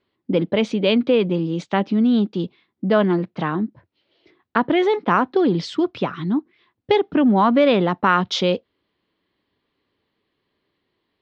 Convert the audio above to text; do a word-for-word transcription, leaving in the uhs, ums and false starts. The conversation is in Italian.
del presidente degli Stati Uniti Donald Trump, ha presentato il suo piano per promuovere la pace